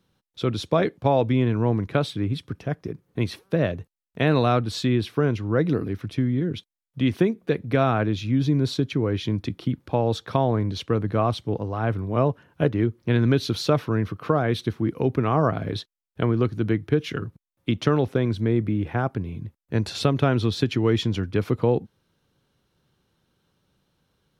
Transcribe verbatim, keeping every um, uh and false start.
So despite Paul being in Roman custody, he's protected, and he's fed, and allowed to see his friends regularly for two years. Do you think that God is using this situation to keep Paul's calling to spread the gospel alive and well? I do. And in the midst of suffering for Christ, if we open our eyes and we look at the big picture, eternal things may be happening, and sometimes those situations are difficult.